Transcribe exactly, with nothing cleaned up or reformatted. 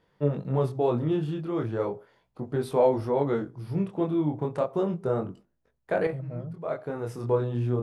um- umas bolinhas de hidrogel que o pessoal joga junto quando, quando tá plantando. Cara, é muito Aham. bacana essas bolinhas de